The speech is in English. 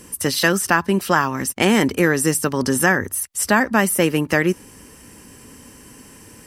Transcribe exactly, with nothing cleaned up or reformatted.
to show-stopping flowers and irresistible desserts. Start by saving thirty